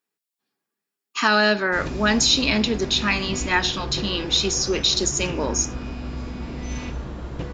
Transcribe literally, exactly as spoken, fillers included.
However, once she entered the Chinese national team she switched to singles.